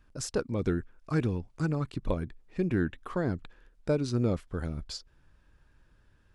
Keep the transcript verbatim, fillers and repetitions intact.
A stepmother, idle, unoccupied, hindered, cramped, that is enough, perhaps.